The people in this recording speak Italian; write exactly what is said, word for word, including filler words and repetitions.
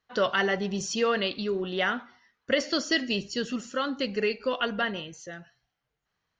Alla divisione Julia, prestò servizio sul fronte greco-albanese.